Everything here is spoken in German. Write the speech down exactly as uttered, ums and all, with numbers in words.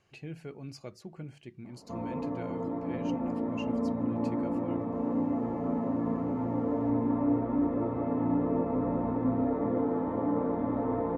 Mit Hilfe unserer zukünftigen Instrumente der europäischen Nachbarschaftspolitik erfolgen.